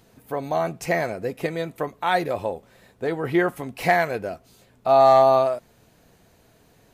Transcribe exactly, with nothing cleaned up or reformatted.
from Montana. They came in from Idaho. They were here from Canada. Uh,